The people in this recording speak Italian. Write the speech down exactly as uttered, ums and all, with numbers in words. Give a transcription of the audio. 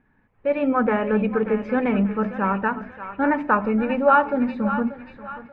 Per il modello di protezione rinforzata non è stato individuato nessun contributo.